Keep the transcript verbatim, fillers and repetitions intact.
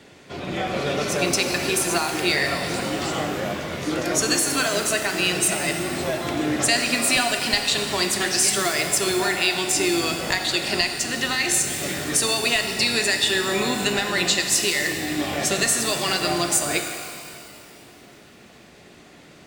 So you can take the pieces off here. So this is what it looks like on the inside. So as you can see, all the connection points were destroyed, so we weren't able to actually connect to the device. So what we had to do is actually remove the memory chips here. So this is what one of them looks like.